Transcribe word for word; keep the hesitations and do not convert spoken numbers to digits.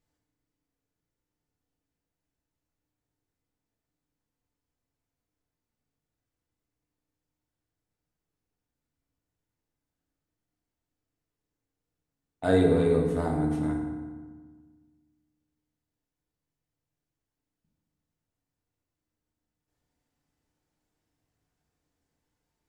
ايوه ايوه، فاهمك فاهم.